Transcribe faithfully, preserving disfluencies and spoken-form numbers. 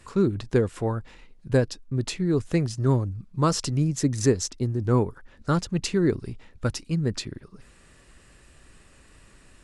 Conclude, therefore, that material things known must needs exist in the knower, not materially, but immaterially.